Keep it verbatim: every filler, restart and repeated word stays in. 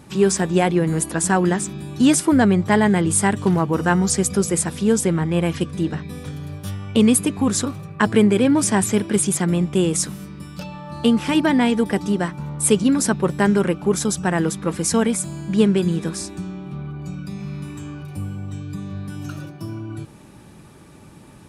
desafíos a diario en nuestras aulas, y es fundamental analizar cómo abordamos estos desafíos de manera efectiva. En este curso, aprenderemos a hacer precisamente eso. En Jaivana Educativa, seguimos aportando recursos para los profesores. Bienvenidos.